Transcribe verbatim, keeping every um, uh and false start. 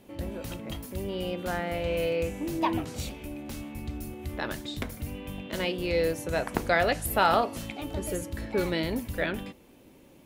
Okay, I need like... That much. That much. And I use, so that's garlic salt. This is cumin, ground